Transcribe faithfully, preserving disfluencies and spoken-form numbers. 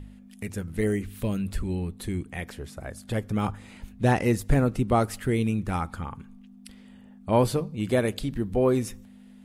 It's a very fun tool to exercise. Check them out. That is penalty box training dot com. Also, you got to keep your boys